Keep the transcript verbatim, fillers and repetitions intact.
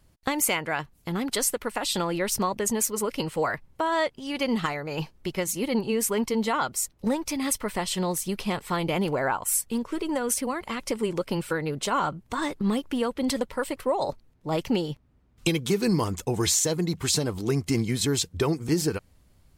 I'm Sandra, and I'm just the professional your small business was looking for. But you didn't hire me because you didn't use LinkedIn Jobs. LinkedIn has professionals you can't find anywhere else, including those who aren't actively looking for a new job, but might be open to the perfect role, like me. In a given month, over seventy percent of LinkedIn users don't visit